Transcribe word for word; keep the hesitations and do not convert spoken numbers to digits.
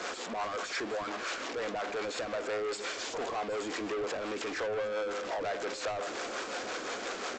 Monarch, Shoreborn, bringing back during the standby phase, cool combos you can do with enemy controller, all that good stuff.